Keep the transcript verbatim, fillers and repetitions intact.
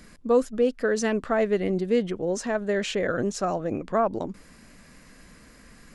Both bakers and private individuals have their share in solving the problem.